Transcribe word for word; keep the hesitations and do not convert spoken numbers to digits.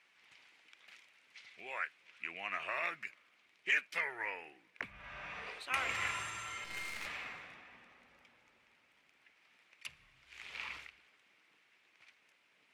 What? You want a hug? Hit the road. Sorry.